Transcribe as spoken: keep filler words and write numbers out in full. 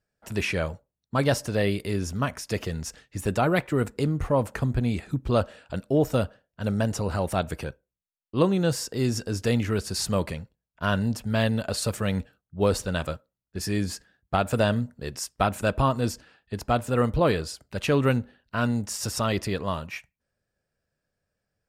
To the show. My guest today is Max Dickens. He's the director of improv company Hoopla, an author and a mental health advocate. Loneliness is as dangerous as smoking, and men are suffering worse than ever. This is bad for them, it's bad for their partners, it's bad for their employers, their children, and society at large.